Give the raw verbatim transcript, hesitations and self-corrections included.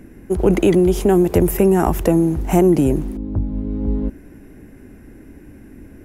Und eben nicht nur mit dem Finger auf dem Handy.